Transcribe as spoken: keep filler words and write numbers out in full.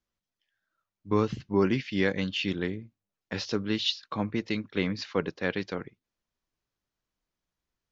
Both Bolivia and Chile established competing claims for the territory.